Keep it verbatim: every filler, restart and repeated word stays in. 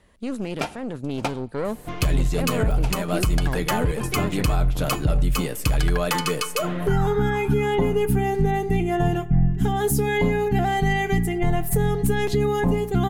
You've made a friend of me, little girl. Girl, is your mirror, never see me take a rest. Love the back shot, love the face, girl, you are the best. Oh my girl, you're the friend and the girl I know. I swear you got everything, and if sometimes you want it all.